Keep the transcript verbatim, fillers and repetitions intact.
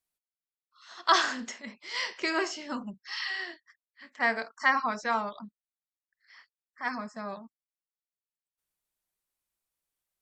啊，对，Q Q 炫舞太个太好笑了，太好笑了。